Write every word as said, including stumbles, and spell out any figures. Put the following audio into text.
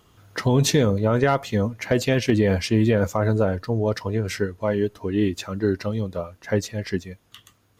重庆杨家坪拆迁事件是一件发生在中国重庆市关于土地强制征用的拆迁事件。